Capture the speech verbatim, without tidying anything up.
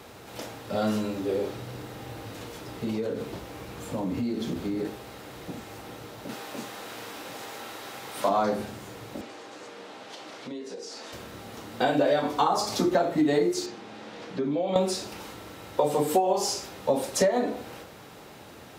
and uh, here, from here to here, five meters. And I am asked to calculate the moment of a force of ten